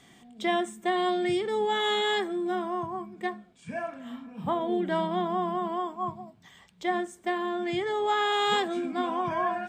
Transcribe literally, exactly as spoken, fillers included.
just a little while longer. Hold on, just a little while longer.